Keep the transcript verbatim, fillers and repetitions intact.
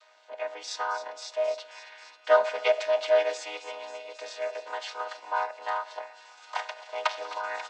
every song on stage. Don't forget to enjoy this evening, and you deserve it much love, Martin Knopfler. Thank you, Mark.